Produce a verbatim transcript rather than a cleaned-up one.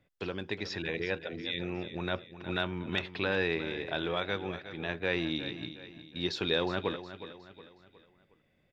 Solamente que se le agrega también una, una mezcla de albahaca con espinaca y, y eso le da una cola.